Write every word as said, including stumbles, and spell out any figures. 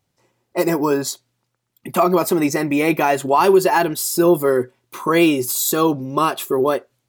And it was, talking about some of these N B A guys, why was Adam Silver praised so much for what